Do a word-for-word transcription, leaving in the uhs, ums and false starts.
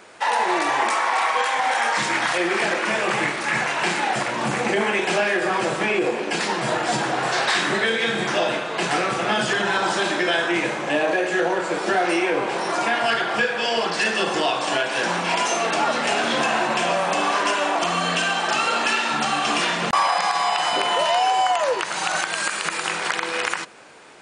Hey, we got a penalty. Too many players on the field. We're going to get them to play. I don't, I'm not sure if that was such a good idea. Yeah, I bet your horse is proud of you. It's kind of like a pit bull and Influx right there.